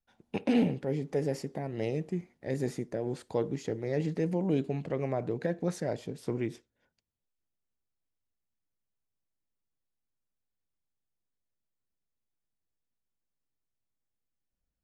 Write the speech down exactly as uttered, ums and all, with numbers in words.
Pra gente exercitar a mente, exercitar os códigos também, a gente evoluir como programador. O que é que você acha sobre isso?